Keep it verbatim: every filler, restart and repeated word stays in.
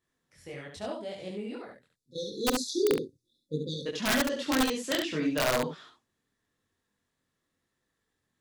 Saratoga in New York. That is true. At the turn of the twentieth century, though,